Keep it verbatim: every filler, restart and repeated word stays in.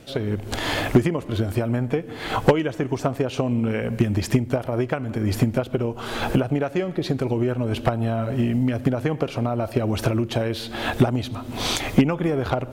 Eh, lo hicimos presencialmente. Hoy las circunstancias son eh, bien distintas, radicalmente distintas, pero la admiración que siente el Gobierno de España y mi admiración personal hacia vuestra lucha es la misma. Y no quería dejar